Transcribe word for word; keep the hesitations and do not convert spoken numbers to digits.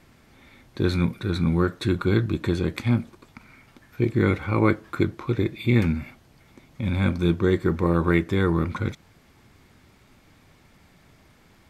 doesn't doesn't work too good because I can't figure out how I could put it in and have the breaker bar right there where I'm touching.